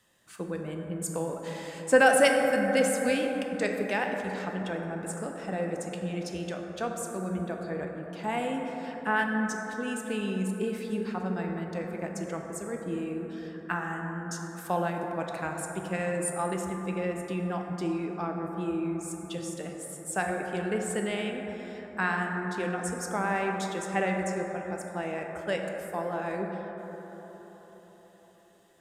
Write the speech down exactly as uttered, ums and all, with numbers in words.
for women in sport. So that's it for this week. Don't forget, if you haven't joined the Members Club, head over to community dot jobs for women dot co dot U K, and please, please, if you have a moment, don't forget to drop us a review and follow the podcast, because our listening figures do not do our reviews justice. So if you're listening and you're not subscribed, just head over to your podcast player, click follow,